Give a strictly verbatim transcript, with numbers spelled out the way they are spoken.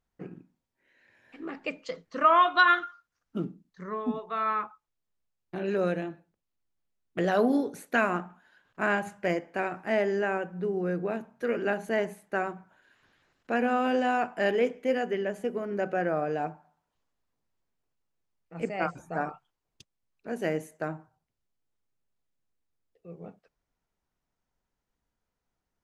Ma che c'è? Trova, trova. Allora, la U sta, aspetta, è la due, quattro, la sesta parola, eh, lettera della seconda parola. La e sesta. Basta. La sesta. due, quattro.